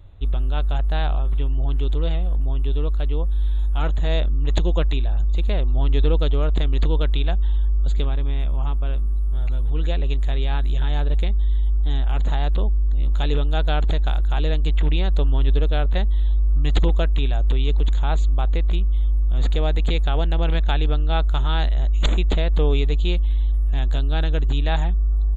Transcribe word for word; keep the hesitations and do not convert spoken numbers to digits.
बंगा कहता है। और जो मोहनजोदड़ो है, मोहनजोदड़ो का जो अर्थ है मृतकों का टीला, ठीक है, मोहनजोदड़ो का जो अर्थ है मृतकों का टीला, उसके बारे में वहाँ पर मैं भूल गया, लेकिन खैर याद यहाँ याद रखें, अर्थ आया तो कालीबंगा का अर्थ है का, काले रंग की चूड़ियाँ, तो मोहनजोदड़ो का अर्थ है मृतकों का टीला। तो ये कुछ खास बातें थी। इसके बाद देखिए इक्यावन नंबर में कालीबंगा कहाँ स्थित है, तो ये देखिए गंगानगर जिला है,